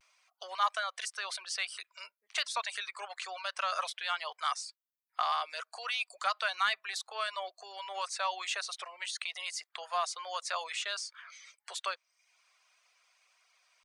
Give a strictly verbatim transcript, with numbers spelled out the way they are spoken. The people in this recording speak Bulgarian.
Луната е на триста и осемдесет четиристотин хиляди грубо километра разстояние от нас. А Меркурий, когато е най-близко, е на около нула цяло и шест астрономически единици. Това са нула цяло и шест по сто.